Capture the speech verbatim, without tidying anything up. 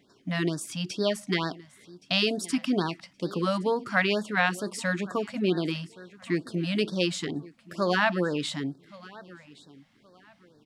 known as C T S Net, aims to connect the global cardiothoracic surgical community through communication, collaboration,